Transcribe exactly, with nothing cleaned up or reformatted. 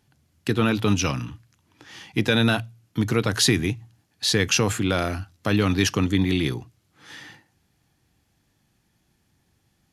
και τον Έλτον Τζον. Ήταν ένα μικρό ταξίδι σε εξώφυλλα παλιών δίσκων βινιλίου.